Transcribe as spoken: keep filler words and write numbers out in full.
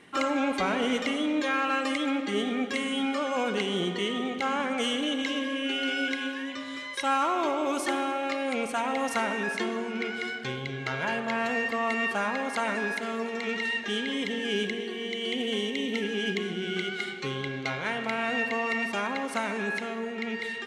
Không phải tiếng ga là linh tiếng tiếng ô lì tiếng tang ý sáu sang sáu sang sông tình bằng ai mang con sáu sang sông ý tình bằng ai mang con sáu sang sông.